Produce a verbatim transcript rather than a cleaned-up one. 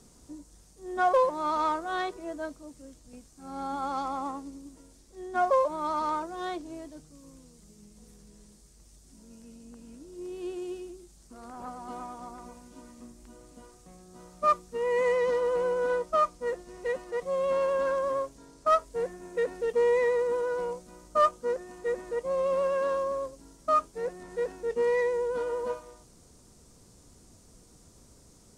No more I hear the cuckoo's sweet song. No more I hear the cuckoo's sweet song. Cuckoo, cuckoo, cuckoo, cuckoo, cuckoo, cuckoo.